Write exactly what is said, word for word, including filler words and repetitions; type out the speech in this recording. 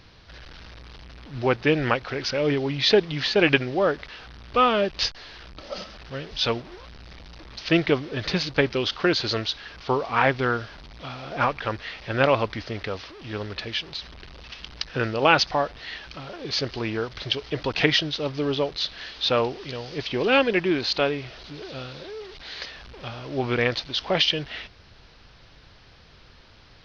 what then might critics say? Oh yeah, well you said you said it didn't work, but right. So think of anticipate those criticisms for either uh, outcome, and that'll help you think of your limitations. And then the last part uh, is simply your potential implications of the results. So, you know, if you allow me to do this study, uh, uh, we'll be able to answer this question.